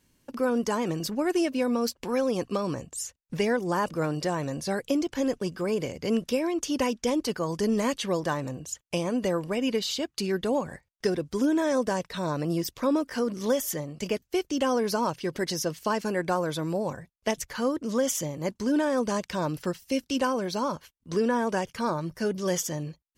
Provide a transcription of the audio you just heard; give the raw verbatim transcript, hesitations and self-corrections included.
Lab-grown diamonds worthy of your most brilliant moments. Their lab-grown diamonds are independently graded and guaranteed identical to natural diamonds, and they're ready to ship to your door. Go to Blue Nile dot com and use promo code LISTEN to get fifty dollars off your purchase of five hundred dollars or more. That's code LISTEN at Blue Nile dot com for fifty dollars off. Blue Nile dot com, code LISTEN.